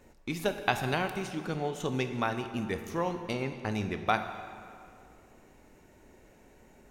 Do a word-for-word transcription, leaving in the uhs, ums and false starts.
is that as an artist you can also make money in the front end and in the back.